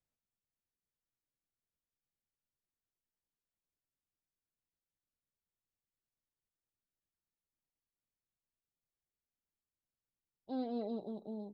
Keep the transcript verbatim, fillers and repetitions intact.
Ừ, ừ, ừ, ừ, ừ.